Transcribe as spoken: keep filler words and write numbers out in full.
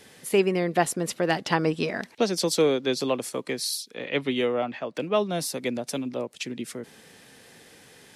saving their investments for that time of year. Plus, it's also, there's a lot of focus every year around health and wellness. Again, that's another opportunity for